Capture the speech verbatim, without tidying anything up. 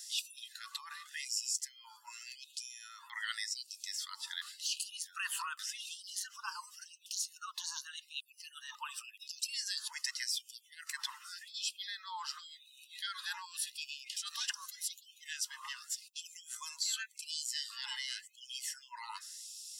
Comunicatori, există un mod organizat de desfacere. Și spre frapsini se pune acum să dau treizeci de lei pe genul de polifroni. treizeci. Uite-te, supermarketul nici mie nouăzeci și nouă, chiar de nouă sute de lei. Și atunci cum să concurezi pe piață? Și nu vând sub treizeci de lei poliflora.